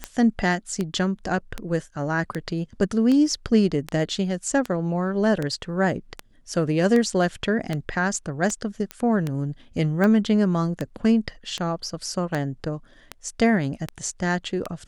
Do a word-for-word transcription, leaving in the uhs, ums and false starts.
Beth and Patsy jumped up with alacrity, but Louise pleaded that she had several more letters to write. So the others left her and passed the rest of the forenoon in rummaging among the quaint shops of Sorrento, staring at the statue of